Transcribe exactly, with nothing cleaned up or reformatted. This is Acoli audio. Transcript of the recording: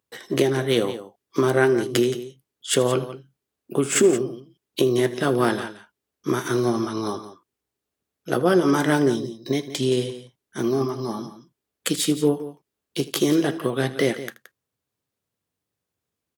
gin aryo ma rangigi col gucung i nget lawala ma angom angom. Lawala ma rangine tye angom angom kicibo i kin latwoke adek.